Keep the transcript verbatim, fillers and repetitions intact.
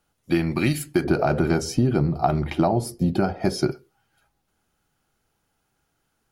Den Brief bitte adressieren an Klaus-Dieter Hesse.